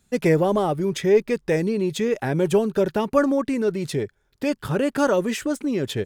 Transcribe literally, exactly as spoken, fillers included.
મને કહેવામાં આવ્યું છે કે તેની નીચે એમેઝોન કરતાં પણ મોટી નદી છે. તે ખરેખર અવિશ્વસનીય છે!